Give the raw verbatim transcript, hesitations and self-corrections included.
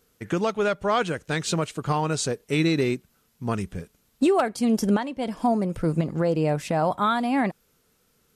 Good luck with that project. Thanks so much for calling us at eight eight eight, MONEY PIT. You are tuned to the Money Pit Home Improvement Radio Show on air.